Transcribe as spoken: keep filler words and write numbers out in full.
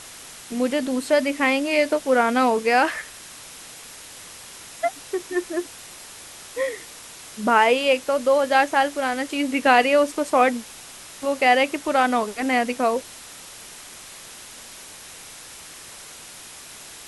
मुझे दूसरा दिखाएंगे, ये तो पुराना हो गया। भाई एक तो दो हजार साल पुराना चीज दिखा रही है उसको शॉर्ट, वो कह रहा है कि पुराना हो गया, नया दिखाओ।